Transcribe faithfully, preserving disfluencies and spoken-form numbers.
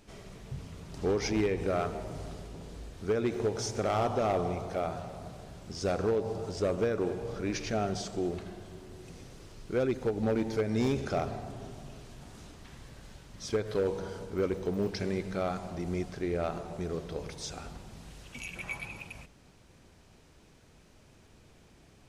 Božijega, velikog stradalnika za rod, za veru hrišćansku, velikog molitvenika, svetog velikomučenika Dimitrija Mirotvorca.